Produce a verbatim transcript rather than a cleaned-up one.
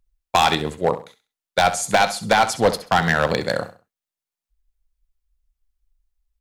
body of work. That's that's that's what's primarily there.